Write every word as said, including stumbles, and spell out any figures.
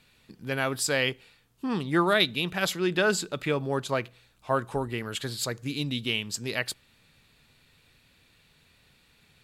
then I would say, hmm, you're right. Game Pass really does appeal more to like hardcore gamers because it's like the indie games and the X.